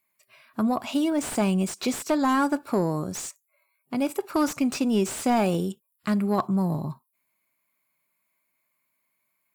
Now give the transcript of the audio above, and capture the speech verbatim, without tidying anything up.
And what he was saying is just allow the pause. And if the pause continues, say, and what more?